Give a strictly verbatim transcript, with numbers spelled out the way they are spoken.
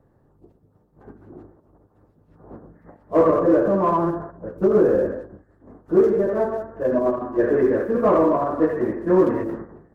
Aga sellesama tõe kõige täpsema ja kõige sügavama definitsiooni